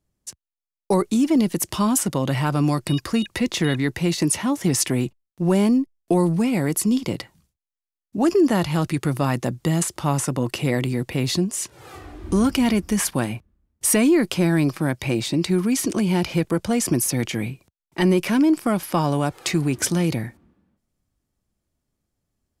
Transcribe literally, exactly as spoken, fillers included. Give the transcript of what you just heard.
Or even if it's possible to have a more complete picture of your patient's health history when or where it's needed. Wouldn't that help you provide the best possible care to your patients? Look at it this way. Say you're caring for a patient who recently had hip replacement surgery, and they come in for a follow-up two weeks later.